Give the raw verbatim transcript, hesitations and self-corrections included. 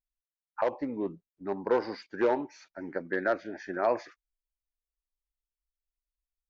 Ha obtingut nombrosos triomfs en campionats nacionals.